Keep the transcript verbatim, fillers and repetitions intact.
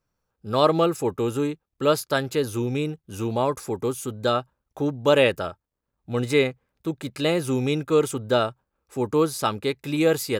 Normal फोटोजूय plus तांचे zoom in zoom out photos सुद्दां खूब बरे येता म्हणजे तूं कितलेंय झूम इन कर सुद्दां फोटोज सामके क्लियर्स येत.